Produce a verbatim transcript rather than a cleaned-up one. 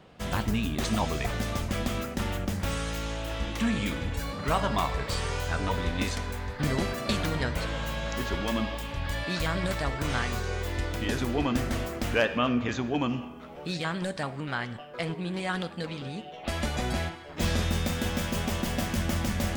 That knee is knobbly. Do you, Brother Marcus, have knobbly knees? No, he do not. It's a woman. He am not a woman. He is a woman. That monk is a woman. He am not a woman, and mine are not nobly.